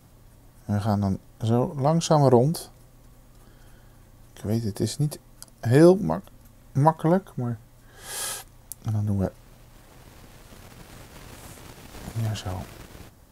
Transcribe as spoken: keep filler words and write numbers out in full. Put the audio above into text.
En we gaan dan zo langzaam rond. Ik weet, het is niet heel mak makkelijk, maar... En dan doen we... Ja, zo.